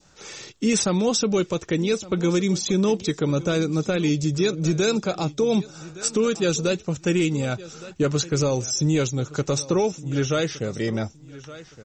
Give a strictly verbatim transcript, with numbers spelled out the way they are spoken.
И, само собой, под конец поговорим с синоптиком Натальей Диденко о том, стоит ли ожидать повторения, я бы сказал, снежных катастроф в ближайшее время.